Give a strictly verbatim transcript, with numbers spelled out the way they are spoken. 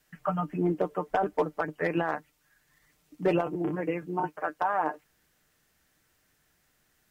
desconocimiento total por parte de las de las mujeres maltratadas.